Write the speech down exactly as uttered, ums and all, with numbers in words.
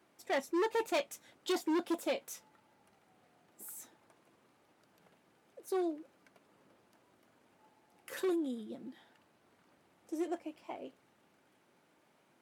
Stress. Look at it. Just look at it. It's, it's all clingy and... Does it look okay?